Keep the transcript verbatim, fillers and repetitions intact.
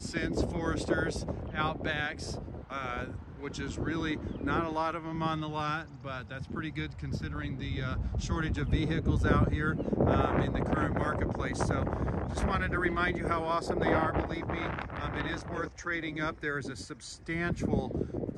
Since Foresters, Outbacks, uh, which is really not a lot of them on the lot, but that's pretty good considering the uh, shortage of vehicles out here um, in the current marketplace. So just wanted to remind you how awesome they are. Believe me, um, it is worth trading up. There is a substantial